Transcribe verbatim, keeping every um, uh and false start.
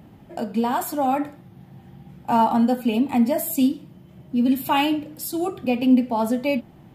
a glass rod uh, on the flame and just see, you will find soot getting deposited